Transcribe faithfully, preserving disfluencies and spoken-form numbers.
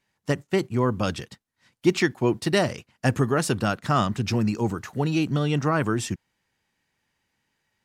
that fit your budget. Get your quote today at Progressive dot com to join the over twenty-eight million drivers who